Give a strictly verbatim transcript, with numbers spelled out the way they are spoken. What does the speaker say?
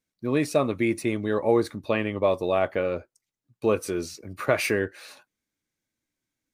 at least on the B team, we were always complaining about the lack of blitzes and pressure.